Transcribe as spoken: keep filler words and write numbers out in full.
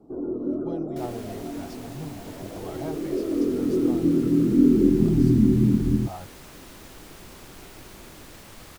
When we are in a festival mood, people are happy, so it's a nice time. Uh,